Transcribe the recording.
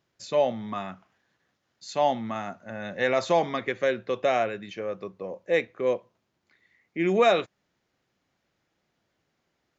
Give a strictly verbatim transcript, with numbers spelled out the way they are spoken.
somma, somma eh, è la somma che fa il totale, diceva Totò. Ecco, il welfare